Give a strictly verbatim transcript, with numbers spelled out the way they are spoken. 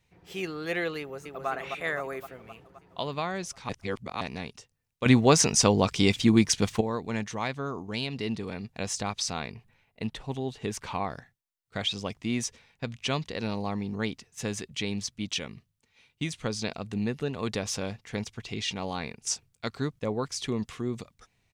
He literally was about a hair away from me. Olivares caught here at night, but he wasn't so lucky a few weeks before when a driver rammed into him at a stop sign and totaled his car. Crashes like these have jumped at an alarming rate, says James Beecham. He's president of the Midland Odessa Transportation Alliance, a group that works to improve